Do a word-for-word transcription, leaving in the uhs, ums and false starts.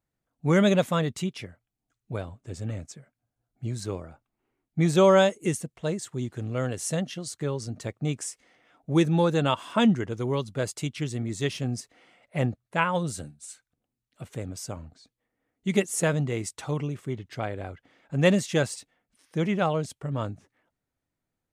Where am I going to find a teacher? Well, there's an answer. Musora. Musora is the place where you can learn essential skills and techniques with more than a hundred of the world's best teachers and musicians and thousands of famous songs. You get seven days totally free to try it out, and then it's just thirty dollars per month